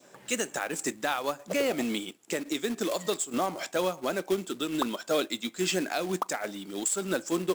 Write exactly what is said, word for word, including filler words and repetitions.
كده انت عرفت الدعوة جاية من مين. كان ايفنت لأفضل صناع محتوى وانا كنت ضمن المحتوى الإديوكيشن او التعليمي. وصلنا الفندق